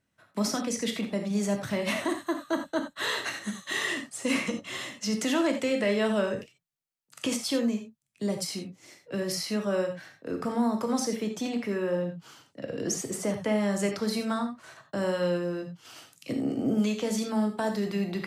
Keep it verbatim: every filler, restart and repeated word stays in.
Bon sang, qu'est-ce que je culpabilise après? J'ai toujours été d'ailleurs euh, questionnée là-dessus, euh, sur euh, comment, comment se fait-il que euh, certains êtres humains euh, n'aient quasiment pas de, de, de